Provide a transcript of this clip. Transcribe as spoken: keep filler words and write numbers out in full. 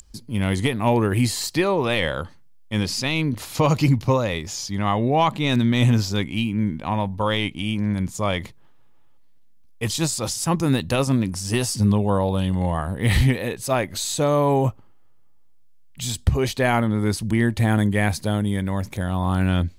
you know, he's getting older. He's still there in the same fucking place. You know, I walk in, the man is like eating on a break, eating, and it's like, it's just a, something that doesn't exist in the world anymore. It's like so just pushed out into this weird town in Gastonia, North Carolina.